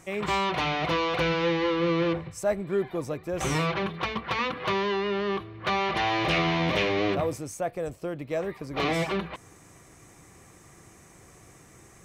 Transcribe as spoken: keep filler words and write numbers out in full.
Second group goes like this. That was the second and third together because it goes.